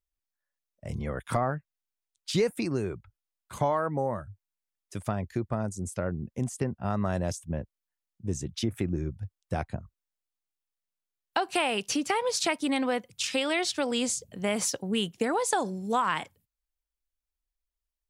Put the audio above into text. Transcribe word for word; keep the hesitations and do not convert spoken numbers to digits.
and your car. Jiffy Lube, car more. To find coupons and start an instant online estimate, visit jiffy lube dot com. Okay, Tea Time is checking in with trailers released this week. There was a lot.